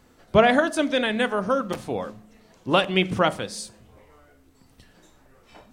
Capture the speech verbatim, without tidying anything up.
But I heard something I never heard before. Let me preface.